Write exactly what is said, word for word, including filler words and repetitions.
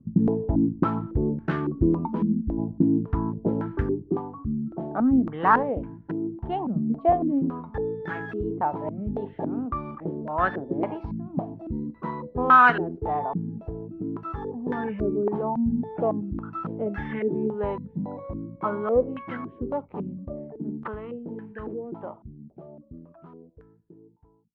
I'm Lion, king of the jungle. My teeth are very sharp and paws are very strong. What is that? Oh, I have a long trunk and heavy legs. I love eating sugarcane and playing in the water.